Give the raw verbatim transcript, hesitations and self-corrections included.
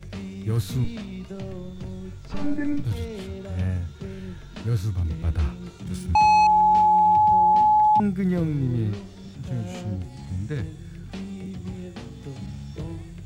여수 네. 여수 밤바다 좋습니다. 한근영님이 신청해 주신 곡인데